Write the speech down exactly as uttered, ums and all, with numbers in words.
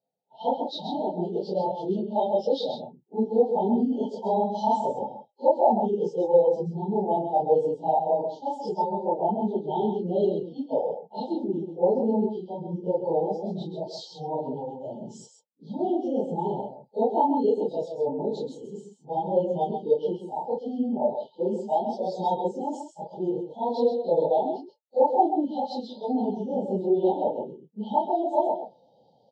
Help a child make it to that dream competition. With GoFundMe, it's all possible. GoFundMe is the world's number one fundraising platform, trusted by over one hundred ninety million people. Every week, ordinary people meet their goals and do extraordinary things. Your ideas matter. GoFundMe isn't just for emergencies. Want to raise money for your kid's soccer team or raise funds for a small business, a creative project, or event? GoFundMe helps you turn ideas into reality. And how about it's all?